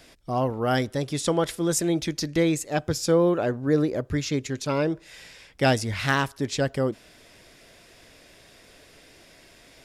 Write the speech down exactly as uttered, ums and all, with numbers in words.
All right. Thank you so much for listening to today's episode. I really appreciate your time. Guys, you have to check out